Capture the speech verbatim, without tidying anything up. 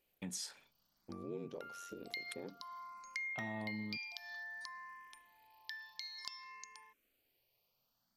Eins. Wohndoxin, okay. Ähm.